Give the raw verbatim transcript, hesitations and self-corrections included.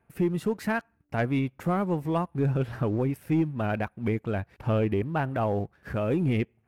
phim xuất sắc. Tại vì travel vlogger là quay phim mà đặc biệt là thời điểm ban đầu khởi nghiệp